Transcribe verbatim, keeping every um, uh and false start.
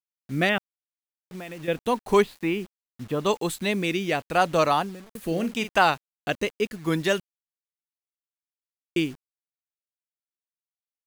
ਮੈਂ ਮੈਨੇਜਰ ਤੋਂ ਖੁਸ਼ ਸੀ ਜਦੋਂ ਉਸਨੇ ਮੇਰੀ ਯਾਤਰਾ ਦੌਰਾਨ ਮੈਨੂੰ ਫ਼ੋਨ ਕੀਤਾ ਅਤੇ ਇੱਕ ਗੁੰਝਲਦਾਰ